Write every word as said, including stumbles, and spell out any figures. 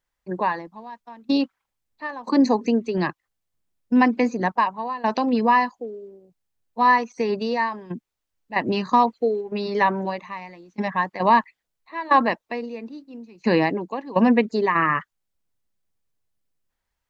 เก่งกว่าเลยเพราะว่าตอนที่ถ้าเราขึ้นชกจริงๆอ่ะมันเป็นศิลปะเพราะว่าเราต้องมีไหว้ครูไหว้สเตเดียมแบบมีครอบครูมีรำมวยไทยอะไรอย่างนี้ใช่ไหมคะแต่ว่าถ้าเราแบบไปเรียนที่ยิมเฉยๆอ่ะหนูก็ถือว่ามันเป็นกีฬา